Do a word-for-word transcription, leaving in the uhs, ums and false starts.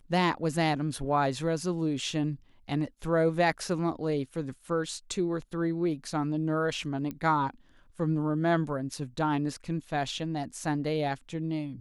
That was Adam's wise resolution, and it throve excellently for the first two or three weeks on the nourishment it got from the remembrance of Dinah's confession that Sunday afternoon.